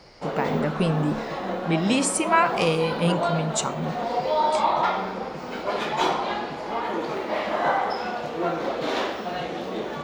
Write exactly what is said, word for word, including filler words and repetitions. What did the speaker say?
Stupenda, quindi bellissima e, e incominciamo.